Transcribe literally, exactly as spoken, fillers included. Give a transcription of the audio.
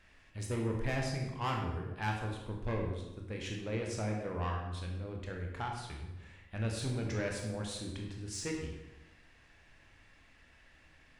As they were passing onward, Athos proposed that they should lay aside their arms and military costume and assume a dress more suited to the city.